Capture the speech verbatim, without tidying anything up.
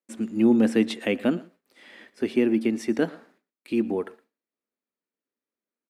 new message icon. So here we can see the keyboard.